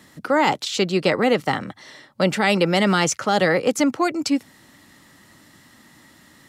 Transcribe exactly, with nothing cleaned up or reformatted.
regret should you get rid of them. When trying to minimize clutter, it's important to